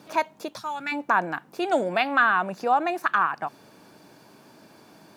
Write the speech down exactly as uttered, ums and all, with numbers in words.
แค่ที่ท่อแม่งตันอะที่หนูแม่งมามึงคิดว่าแม่งสะอาดหรอ